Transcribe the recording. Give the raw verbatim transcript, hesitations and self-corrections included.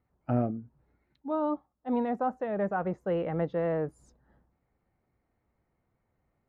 Um, well, I mean, there's also, there's obviously images